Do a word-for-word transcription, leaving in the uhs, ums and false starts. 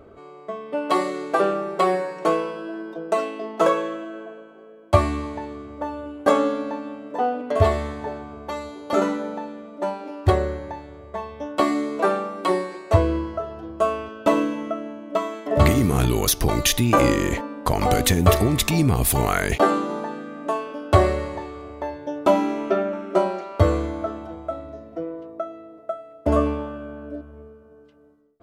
gimalos punkt de. Kompetent und GEMA-frei.